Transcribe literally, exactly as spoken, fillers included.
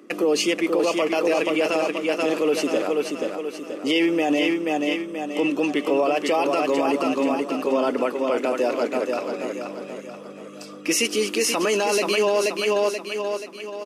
Crochet pico का पट्टा तैयार किया था बिल्कुल उसी तरह। ये भी मैंने ये भी मैंने कुमकुम पिको वाला चार धागों वाली कुमकुम वाली कुमकुम वाला पट्टा तैयार करके किसी चीज की समझ ना लगी हो लगी हो लगी हो